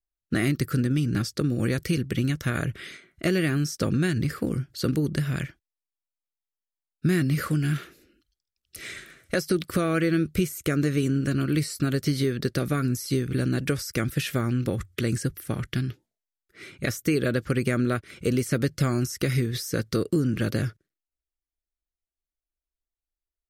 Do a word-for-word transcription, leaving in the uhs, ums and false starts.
när jag inte kunde minnas de år jag tillbringat här eller ens de människor som bodde här. Människorna. Jag stod kvar i den piskande vinden och lyssnade till ljudet av vagnshjulen när droskan försvann bort längs uppfarten. Jag stirrade på det gamla elisabetanska huset och undrade: